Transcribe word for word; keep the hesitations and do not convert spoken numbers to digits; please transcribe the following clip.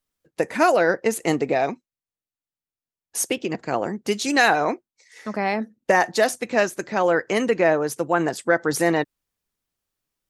The color is indigo. Speaking of color, did you know okay. that just because the color indigo is the one that's represented